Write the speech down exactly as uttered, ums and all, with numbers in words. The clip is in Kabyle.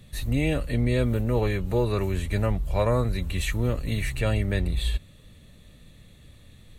ثني إمي منوغ يبوض روزقنا مقران ذي يسوي يفكا إيمانيس.